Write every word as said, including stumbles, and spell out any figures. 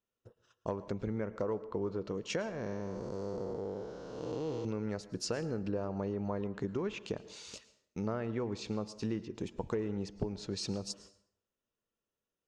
А вот, например, коробка вот этого чая, ну, у меня специально для моей маленькой дочки на ее восемнадцатилетие. То есть пока ей не исполнится восемнадцать